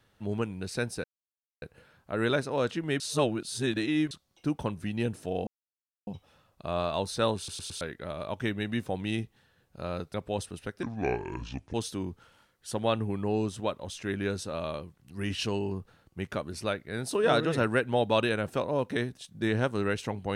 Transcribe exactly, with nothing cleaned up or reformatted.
moment in the sense that I realized, oh, actually maybe so it's too convenient for uh, ourselves. Like, uh, okay, maybe for me, uh, Singapore's perspective, as opposed to someone who knows what Australia's uh, racial makeup is like. And so, yeah, oh, really? I just I read more about it and I felt, oh, okay, they have a very strong point.